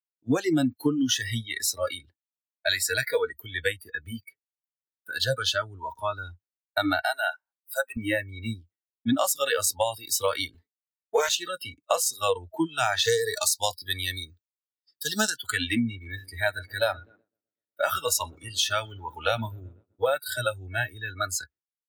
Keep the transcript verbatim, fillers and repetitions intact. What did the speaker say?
ولمن كل شهي إسرائيل؟ أليس لك ولكل بيت أبيك؟ فأجاب شاول وقال: أما أنا فبنياميني من أصغر أسباط إسرائيل، وعشيرتي أصغر كل عشائر أسباط بنيامين، فلماذا تكلمني بمثل هذا الكلام؟ فأخذ صموئيل شاول وغلامه وأدخلهما إلى المنسك،